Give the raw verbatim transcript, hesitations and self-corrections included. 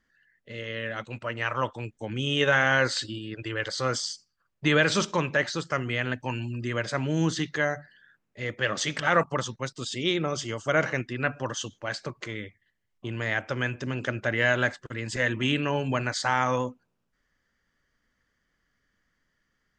eh, acompañarlo con comidas y en diversos, diversos contextos también, con diversa música. Eh, pero sí, claro, por supuesto, sí, ¿no? Si yo fuera a Argentina, por supuesto que inmediatamente me encantaría la experiencia del vino, un buen asado.